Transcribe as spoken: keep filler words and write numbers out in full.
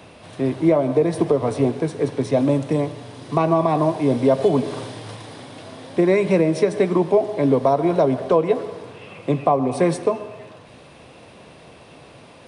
eh, y a vender estupefacientes, especialmente mano a mano y en vía pública. Tiene injerencia este grupo en los barrios La Victoria, en Pablo sexto,